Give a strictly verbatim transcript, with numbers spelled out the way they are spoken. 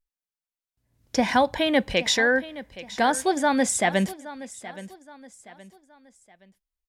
To help paint a picture, paint a picture Gus lives on the seventh.